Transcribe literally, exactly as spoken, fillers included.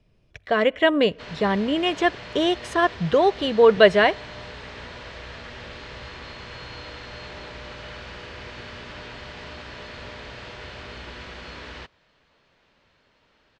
कार्यक्रम में यान्नी ने जब एक साथ दो कीबोर्ड बजाए